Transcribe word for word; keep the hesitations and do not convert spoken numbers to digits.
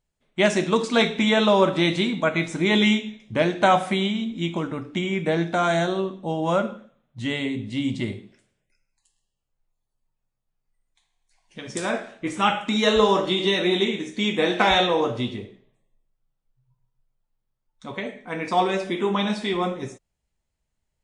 Yes, it looks like T L over J G, but it's really delta phi equal to T delta L over J G J. Can you see that? It's not T L over G J really, it is T delta L over G J. Okay, and it's always phi two minus phi one is